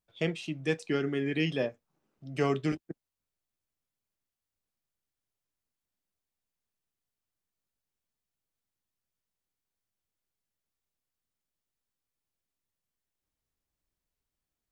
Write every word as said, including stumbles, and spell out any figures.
hem şiddet görmeleriyle gördürdü.